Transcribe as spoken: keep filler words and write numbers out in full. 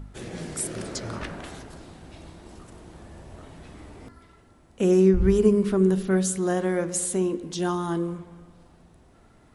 A reading from the first letter of Saint John.